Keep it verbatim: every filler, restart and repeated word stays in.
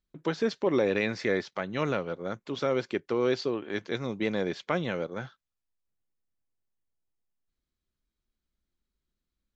Pues es por la herencia española, ¿verdad? Tú sabes que todo eso, eh, eh, nos viene de España, ¿verdad?